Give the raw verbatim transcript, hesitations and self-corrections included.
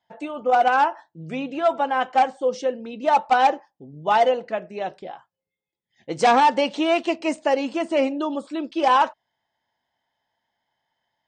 द्वारा वीडियो बनाकर social media पर वायरल कर दिया गया, जहां देखिए कि किस तरीके से हिंदू मुस्लिम की आग